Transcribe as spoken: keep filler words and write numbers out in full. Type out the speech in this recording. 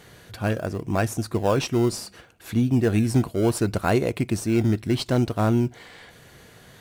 Also meistens geräuschlos, fliegende, riesengroße Dreiecke gesehen mit Lichtern dran.